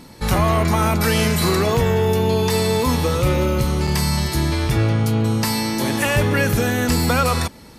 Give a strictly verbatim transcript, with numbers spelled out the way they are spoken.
Thought my dreams were over when everything fell apart.